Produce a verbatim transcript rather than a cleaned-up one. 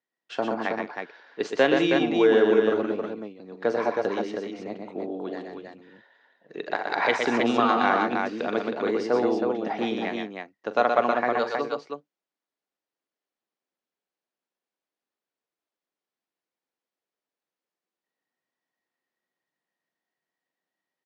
عشانهم حاجة، ستانلي و والإبراهيمية يعني وكذا حد رئيس هناك ويعني أ أحس إن هم قاعدين في أماكن كويسة ومرتاحين يعني، أنت تعرف عنهم حاجة أصلًا؟